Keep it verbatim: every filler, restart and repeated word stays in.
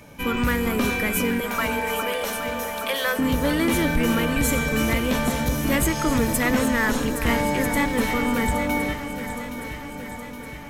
forma la educación de varios niveles. En los niveles de primaria y secundaria ya se comenzaron a aplicar estas reformas